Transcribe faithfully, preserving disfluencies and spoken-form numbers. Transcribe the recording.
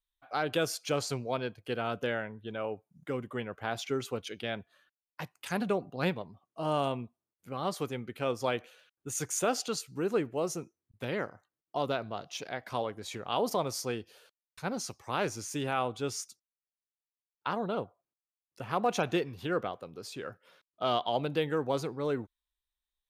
I guess Justin wanted to get out there and, you know, go to greener pastures, which again, I kind of don't blame him. Um, to be honest with him, because like the success just really wasn't there all that much at Kaulig this year. I was honestly kind of surprised to see how just I don't know how much I didn't hear about them this year. Uh, Allmendinger wasn't really